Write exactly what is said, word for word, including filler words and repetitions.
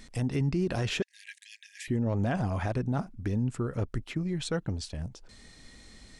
And indeed, I should not have gone to the funeral now had it not been for a peculiar circumstance.